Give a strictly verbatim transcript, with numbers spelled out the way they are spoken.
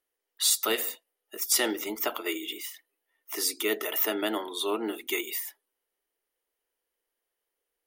Sṭif d tamdint taqbaylit, tezga-d ar tama n unẓul n Bgayet.